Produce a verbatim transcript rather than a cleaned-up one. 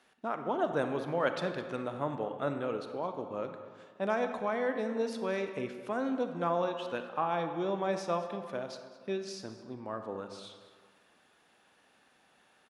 Not one of them was more attentive than the humble, unnoticed Wogglebug, and I acquired in this way a fund of knowledge that I will myself confess is simply marvelous.